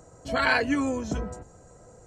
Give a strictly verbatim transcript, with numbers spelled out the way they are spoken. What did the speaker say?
Try usual.